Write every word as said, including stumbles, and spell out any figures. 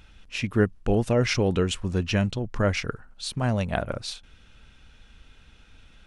She gripped both our shoulders with a gentle pressure, smiling at us.